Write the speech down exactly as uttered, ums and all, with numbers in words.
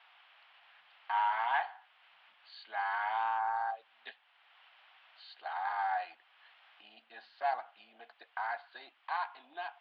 I slide, slide. E is silent. E makes the I say I and not